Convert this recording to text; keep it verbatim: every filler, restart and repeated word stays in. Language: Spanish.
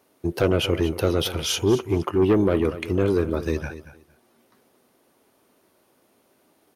Ventanas orientadas al sur incluyen mallorquines de madera.